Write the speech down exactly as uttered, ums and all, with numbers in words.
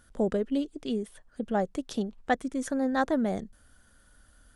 "Probably it is," replied the king, "but it is on another man."